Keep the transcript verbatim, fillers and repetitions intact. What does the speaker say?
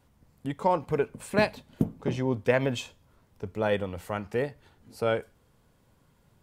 you can't put it flat because you will damage the blade on the front there. So